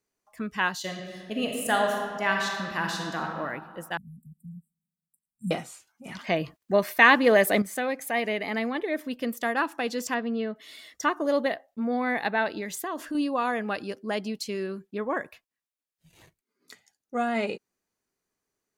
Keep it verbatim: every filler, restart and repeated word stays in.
compassion. I think it's self dash compassion dot org. Is that? Yes. Yeah. Okay. Well, fabulous. I'm so excited. And I wonder if we can start off by just having you talk a little bit more about yourself, who you are and what you, led you to your work. Right.